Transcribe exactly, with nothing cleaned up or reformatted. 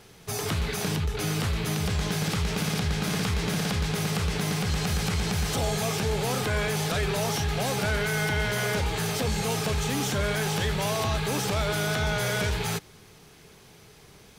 Tomasz Muchorny, Sajlosz Modry, co mną to ciszę, że ma duszę.